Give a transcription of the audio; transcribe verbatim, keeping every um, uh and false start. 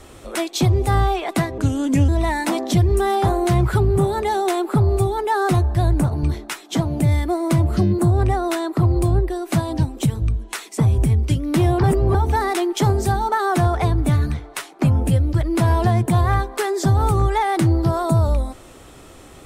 Đây trên tay ta cứ như là người trên mây. Oh, em không muốn đâu, em không muốn đó là cơn mộng trong đêm. Oh, em không muốn đâu, em không muốn cứ phải ngóng trông dạy thêm tình yêu luôn ngó và đánh tròn gió. Bao lâu em đang tìm kiếm quyện bao lời ca quyến rũ lên ngô.